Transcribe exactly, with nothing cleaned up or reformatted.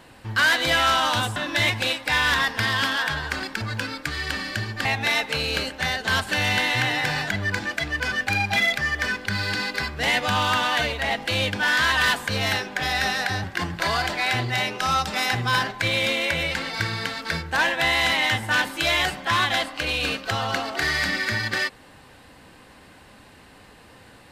Adiós, mexicana, que me viste nacer. Me voy de ti para siempre, porque tengo que partir. Tal vez así está escrito.